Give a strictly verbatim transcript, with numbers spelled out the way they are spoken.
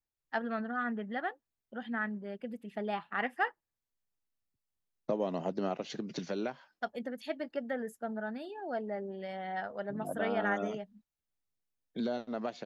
قبل ما نروح عند بلبن رحنا عند كبده الفلاح، عارفها؟ طبعا، لو حد ما يعرفش كبده الفلاح. طب انت بتحب الكبده الاسكندرانيه ولا ال- ولا المصريه انا العاديه؟ لا، انا بعشق